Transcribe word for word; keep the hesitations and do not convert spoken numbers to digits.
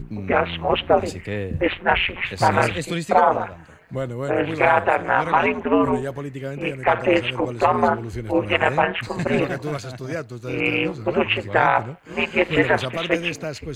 Udělal jsme ostali bez našich starostí práva. Bueno, bueno, zgrada na Malým dvoru i katedrsku doma bude na Paňskom briehu. Budući da nigdje će zaspešiti.